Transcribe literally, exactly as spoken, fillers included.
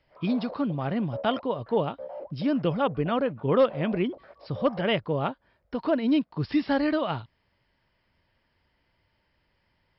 ᱤᱧ ᱡᱚᱠᱷᱚᱱ ᱢᱟᱨᱮ ᱢᱟᱛᱟᱞ ᱠᱚ ᱟᱠᱚᱣᱟᱜ ᱡᱤᱭᱚᱱ ᱫᱚᱲᱦᱟ ᱵᱮᱱᱟᱣ ᱨᱮ ᱜᱚᱲᱚ ᱮᱢ ᱨᱤᱧ ᱥᱚᱦᱚᱫ ᱫᱟᱲᱮ ᱟᱠᱚᱣᱟ ᱛᱚᱠᱷᱚᱱ ᱤᱧᱤᱧ ᱠᱩᱥᱤ ᱥᱟᱨᱮᱲᱚᱜᱼᱟ ᱾